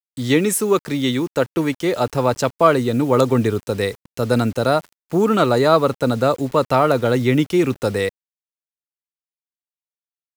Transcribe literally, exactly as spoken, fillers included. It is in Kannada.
ಎಣಿಸುವ ಕ್ರಿಯೆಯು ತಟ್ಟುವಿಕೆ ಅಥವಾ ಚಪ್ಪಾಳೆಯನ್ನು ಒಳಗೊಂಡಿರುತ್ತದೆ, ತದನಂತರ ಪೂರ್ಣ ಲಯಾವರ್ತನದ ಉಪ ತಾಳಗಳ ಎಣಿಕೆ ಇರುತ್ತದೆ.